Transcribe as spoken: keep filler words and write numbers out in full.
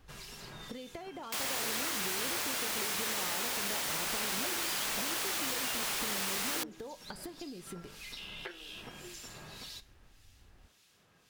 Retired ఆటగాళ్లను ఏడు cricket లీగుల్లో ఆడకుండా ఆపాలని బీసీసీఐ తీసుకున్న నిర్ణయంతో అసహ్యమేసింది.